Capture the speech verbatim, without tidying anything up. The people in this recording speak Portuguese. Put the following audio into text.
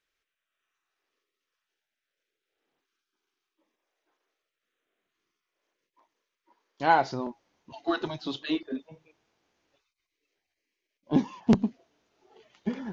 Ah, você não, não curta muito suspense ali?